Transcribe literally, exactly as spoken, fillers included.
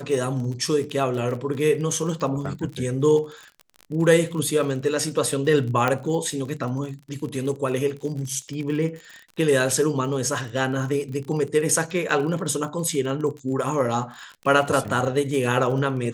que da mucho de qué hablar, porque no solo estamos Totalmente. discutiendo pura y exclusivamente la situación del barco, sino que estamos discutiendo cuál es el combustible que le da al ser humano esas ganas de, de cometer esas que algunas personas consideran locuras, ¿verdad? Para Sí, tratar de llegar a una meta